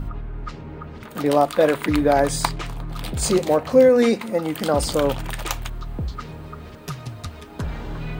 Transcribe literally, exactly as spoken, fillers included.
It'll be a lot better for you guys to see it more clearly, and you can also